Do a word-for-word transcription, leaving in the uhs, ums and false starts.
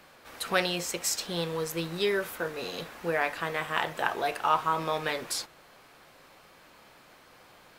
twenty sixteen was the year for me where I kind of had that like aha moment.